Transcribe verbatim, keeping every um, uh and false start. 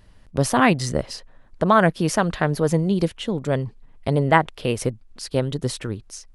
Besides this, the monarchy sometimes was in need of children, and in that case it skimmed the streets.